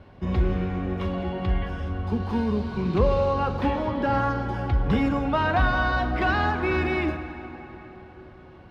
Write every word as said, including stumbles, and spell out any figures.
kuko urukundo akunda ntirumara